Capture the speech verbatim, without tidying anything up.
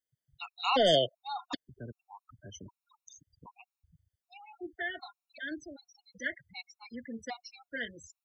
Oh, professional. Unsolicited deck pics that you can send to your friends.